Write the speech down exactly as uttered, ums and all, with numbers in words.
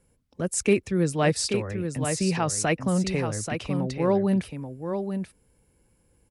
Let's skate through his life story and see how Cyclone Taylor became a whirlwind.